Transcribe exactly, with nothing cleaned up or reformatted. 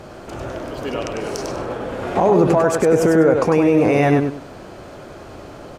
All of the parts go through a cleaning and